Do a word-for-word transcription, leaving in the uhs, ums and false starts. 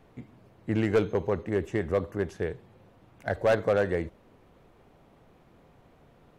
Illegal property अच्छी drug trade से acquire करा जाए।